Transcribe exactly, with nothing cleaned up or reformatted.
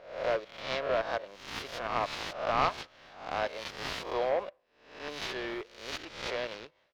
uh, with the camera having six and a half staff uh, against the storm into Mystic Journey.